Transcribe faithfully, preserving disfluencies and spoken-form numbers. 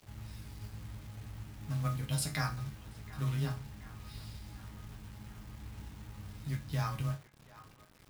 มันวันหยุดราชการดูหรือยังหยุดยาวด้วย